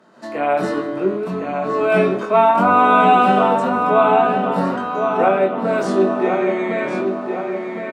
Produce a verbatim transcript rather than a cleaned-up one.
Skies of blue and clouds of white, bright blessed day.